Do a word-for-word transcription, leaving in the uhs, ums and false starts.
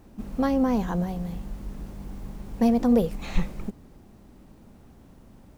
ไม่ไม่ค่ะไม่ไม่ไม่ไม่ต้องเบรก